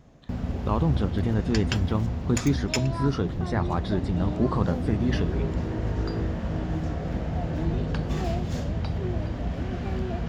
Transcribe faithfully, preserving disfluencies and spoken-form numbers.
劳动者之间的就业竞争会驱使工资水平下滑至仅能糊口的最低水平。